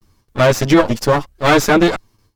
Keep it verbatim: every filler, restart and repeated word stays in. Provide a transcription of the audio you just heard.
Ouais, c'est dur. Victoire. Ouais, c'est un des...